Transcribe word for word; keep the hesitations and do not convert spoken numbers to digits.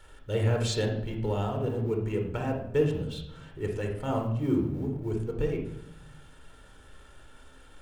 They have sent people out, and it would be a bad business if they found you with the pig.